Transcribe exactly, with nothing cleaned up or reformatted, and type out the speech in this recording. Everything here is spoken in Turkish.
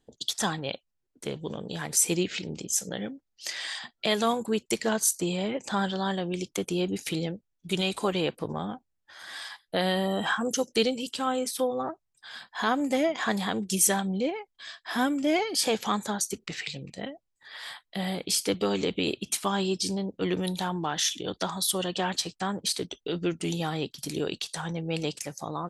iki tane de bunun, yani seri film değil sanırım. Along with the Gods diye, Tanrılarla Birlikte diye bir film. Güney Kore yapımı. Ee, hem çok derin hikayesi olan, hem de hani hem gizemli, hem de şey, fantastik bir filmdi. Ee, işte böyle bir itfaiyecinin ölümünden başlıyor. Daha sonra gerçekten işte öbür dünyaya gidiliyor iki tane melekle falan.